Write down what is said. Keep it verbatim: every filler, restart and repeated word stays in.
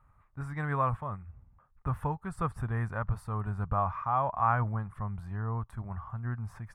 This is going to be a lot of fun. The focus of today's episode is about how I went from zero to one hundred sixty